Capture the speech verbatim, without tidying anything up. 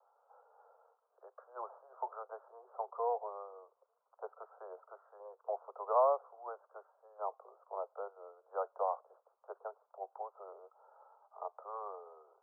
Et puis aussi, il faut que je définisse encore euh, qu'est-ce que je fais. Est-ce que je suis uniquement photographe ou est-ce que je suis un peu ce qu'on appelle euh, directeur artistique, quelqu'un qui propose euh, un peu euh,